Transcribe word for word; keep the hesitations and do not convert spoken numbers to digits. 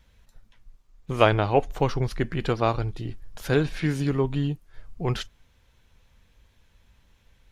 Seine Hauptforschungsgebiete waren die Zellphysiologie und